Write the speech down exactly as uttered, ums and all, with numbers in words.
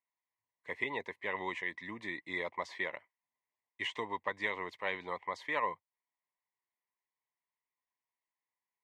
Кофейня — это в первую очередь люди и атмосфера. И чтобы поддерживать правильную атмосферу,